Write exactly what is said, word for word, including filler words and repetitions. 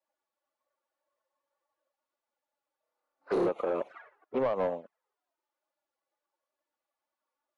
そうだから、今の、